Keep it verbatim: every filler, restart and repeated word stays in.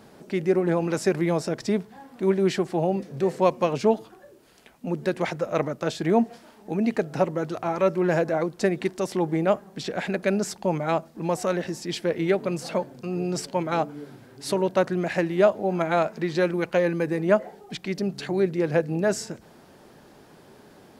كيديروا لهم لا سيرفيونس اكتيف، كيوليو يشوفوهم دو فوا باغ جور مده واحد أربعطاش يوم، ومني كتظهر بعض الاعراض ولا هذا عاوتاني كيتصلوا بينا باش احنا كنسقوا مع المصالح الاستشفائيه وكنصحوا نسقوا مع السلطات المحليه ومع رجال الوقايه المدنيه باش كيتم التحويل ديال هاد الناس